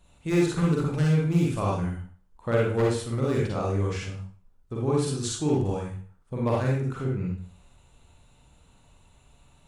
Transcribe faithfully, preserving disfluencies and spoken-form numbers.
"He has come to complain of me, father," cried a voice familiar to Alyosha, the voice of the schoolboy, from behind the curtain.